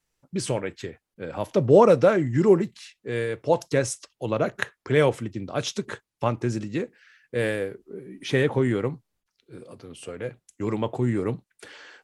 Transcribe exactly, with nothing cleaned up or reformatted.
bir sonraki hafta. Bu arada Euroleague podcast olarak Playoff Ligi'nde açtık. Fantezi Ligi. Şeye koyuyorum. Adını söyle. Yoruma koyuyorum.